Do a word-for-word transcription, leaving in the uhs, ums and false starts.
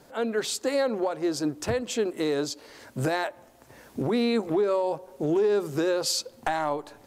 understand what his intention is, that we will live this out